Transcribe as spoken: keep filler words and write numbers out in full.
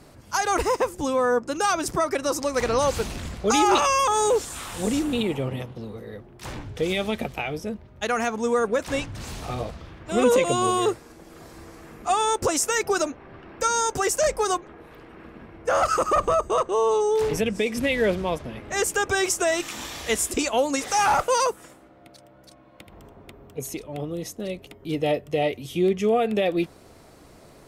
I don't have blue herb. The knob is broken. It doesn't look like it'll open. What do you oh! mean? What do you mean you don't have blue herb? Don't you have like a thousand? I don't have a blue herb with me. Oh. I'm gonna oh. take a blue herb. Oh, play snake with him. Oh, play snake with him. No! Is it a big snake or a small snake? It's the big snake. It's the only. No! It's the only snake. Yeah, that that huge one that we.